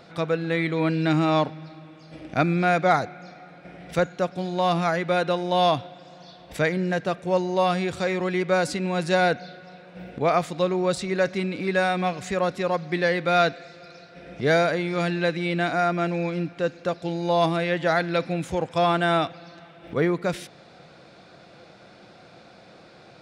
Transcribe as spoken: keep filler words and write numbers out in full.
تعاقب الليل والنهار. أما بعد، فاتقوا الله عباد الله، فإن تقوى الله خير لباس وزاد، وأفضل وسيلة إلى مغفرة رب العباد. يا أيها الذين آمنوا إن تتقوا الله يجعل لكم فرقانا ويكفر